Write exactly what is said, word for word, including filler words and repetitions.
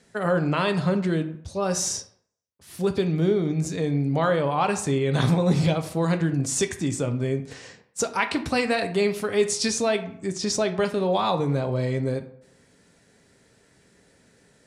are nine hundred plus flipping moons in Mario Odyssey, and I've only got four hundred sixty something. So I could play that game for, it's just like, it's just like Breath of the Wild in that way, in that